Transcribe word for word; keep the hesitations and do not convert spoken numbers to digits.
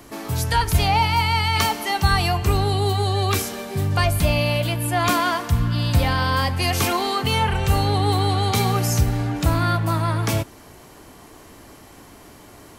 Что в сердце моем грусть поселится, и я пишу, вернусь, мама.